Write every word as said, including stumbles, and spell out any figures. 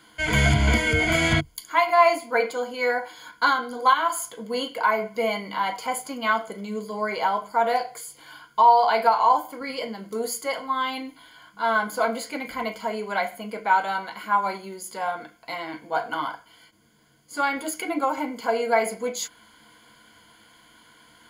Hi guys, Rachel here. Um, the last week I've been uh, testing out the new L'Oreal products. All I got all three in the Boost It line. Um, so I'm just going to kind of tell you what I think about them, how I used them, and whatnot. So I'm just going to go ahead and tell you guys which